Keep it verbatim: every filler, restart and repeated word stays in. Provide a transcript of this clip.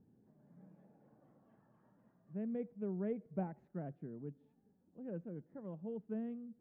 They make the rake back scratcher, which, look at this, so I cover the whole thing.